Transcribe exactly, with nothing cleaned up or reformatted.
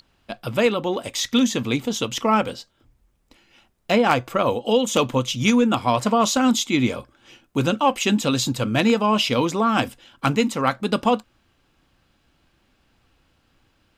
available exclusively for subscribers. A I Pro also puts you in the heart of our sound studio, with an option to listen to many of our shows live and interact with the pod.